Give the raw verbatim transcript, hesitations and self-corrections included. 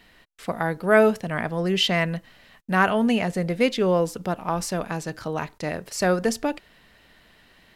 for our growth and our evolution, not only as individuals, but also as a collective. So this book